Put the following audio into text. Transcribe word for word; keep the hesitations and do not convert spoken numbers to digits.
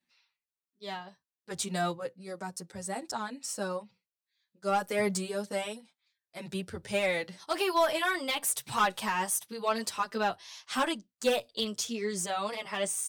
Yeah. But you know what you're about to present on, so go out there, do your thing, and be prepared. Okay, well, in our next podcast, we want to talk about how to get into your zone and how to